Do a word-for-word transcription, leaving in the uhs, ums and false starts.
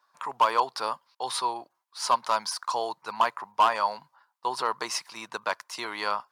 Microbiota, also sometimes called the microbiome, those are basically the bacteria